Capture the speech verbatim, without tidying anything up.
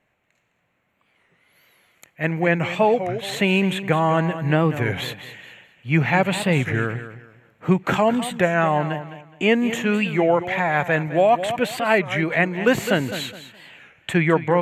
And when hope seems gone, know this: you have a Savior who comes down into your path and walks beside you and listens to your broken